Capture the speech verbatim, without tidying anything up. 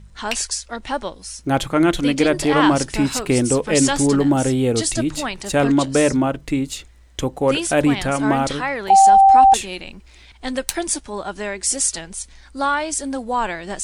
husks or pebbles. Ng'ato ka ng'ato nigi ratiro mar tich kendo en thuolo mar yiero tich, chal maber mar tich, to kod arita mar. These plants are entirely self-propagating, and the principle of their existence lies in the water that